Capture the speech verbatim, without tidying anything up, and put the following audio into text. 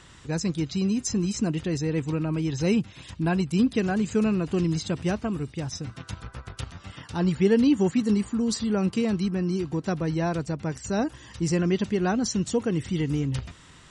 gasy ankehitriny tsy nisy nandritra izay iray volana mahery izay na nidinika na ny feonana nataon'ny minisitra Piata amin'ireo mpiasa. Any ivelany voafidin'ny filoha Sri Lanka andimany Gotabaya Rajapaksa izay nametra-pialana sy nitsoaka ny firenena.